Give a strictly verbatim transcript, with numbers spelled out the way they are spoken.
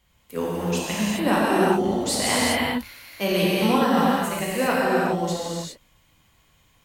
työuupumukseen. Eli molemmat sekä työuupumus